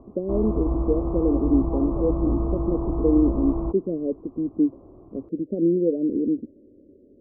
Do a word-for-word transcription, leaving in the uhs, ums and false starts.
Zahlen und Vorstellungen eben von Helfen und Technik zu bringen und Sicherheit zu bieten, was für die Familie dann eben